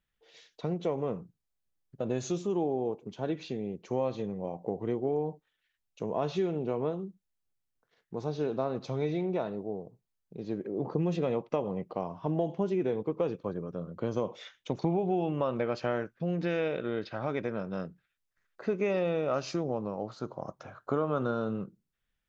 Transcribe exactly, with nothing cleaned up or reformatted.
장점은 일단 내 스스로 좀 자립심이 좋아지는 것 같고, 그리고 좀 아쉬운 점은 뭐 사실 나는 정해진 게 아니고 이제 근무 시간이 없다 보니까 한 번 퍼지게 되면 끝까지 퍼지거든. 그래서 좀 그 부분만 내가 잘 통제를 잘 하게 되면은 크게 아쉬운 거는 없을 것 같아. 그러면은